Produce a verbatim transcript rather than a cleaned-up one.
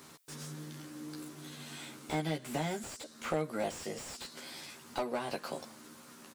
An advanced progressist, a radical.